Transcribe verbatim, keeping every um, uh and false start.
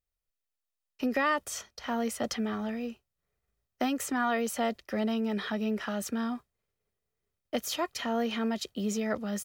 "Congrats," Tally said to Mallory. "Thanks," Mallory said, grinning and hugging Cosmo. It struck Tally how much easier it was